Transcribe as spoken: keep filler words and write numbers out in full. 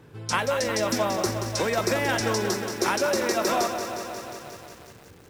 Allô, y'a pas, oh y'a bien, allô, allô, y'a pas.